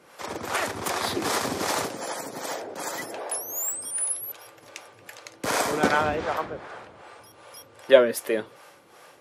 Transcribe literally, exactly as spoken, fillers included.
Una nada ahí, Hamper. Ya ves, tío.